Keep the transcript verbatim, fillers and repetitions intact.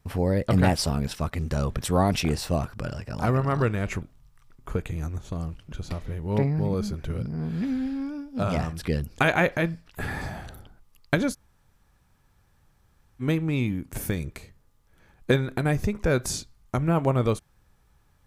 for it, okay. and that song is fucking dope. It's raunchy as fuck, but like I, like I remember natural clicking on the song just off me. We'll we'll listen to it. Um, yeah, it's good. I I I, I just made me think, and and I think that's I'm not one of those